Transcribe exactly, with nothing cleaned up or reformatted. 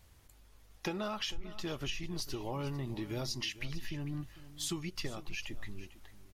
Danach spielte er verschiedenste Rollen in diversen Spielfilmen sowie Theaterstücken mit.